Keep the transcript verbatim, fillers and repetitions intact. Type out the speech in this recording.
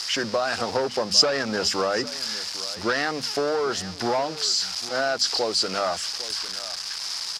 Should by, I hope I'm saying this right. Grand Fours Bronx, that's close enough.